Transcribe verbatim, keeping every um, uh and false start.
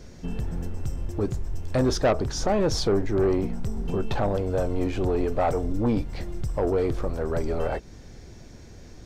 With endoscopic sinus surgery, we're telling them usually about a week away from their regular activity.